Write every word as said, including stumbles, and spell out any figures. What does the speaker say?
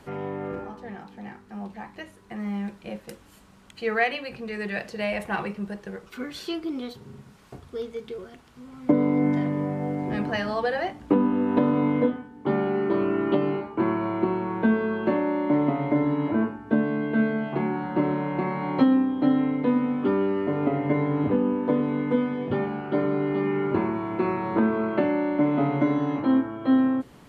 I'll turn it off for now and we'll practice, and then if it's if you're ready we can do the duet today. If not, we can put the first you can just play the duet. I'm gonna play a little bit of it.